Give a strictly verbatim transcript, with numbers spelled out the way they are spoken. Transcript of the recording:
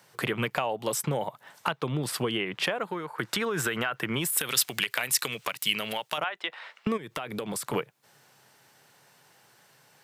керівника обласного, а тому своєю чергою хотіли зайняти місце в республіканському партійному апараті, ну і так до Москви.